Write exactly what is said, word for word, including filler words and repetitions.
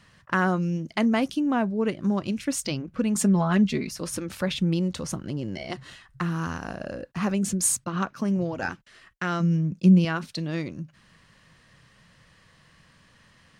Um, and making my water more interesting, putting some lime juice or some fresh mint or something in there, uh, having some sparkling water um, in the afternoon.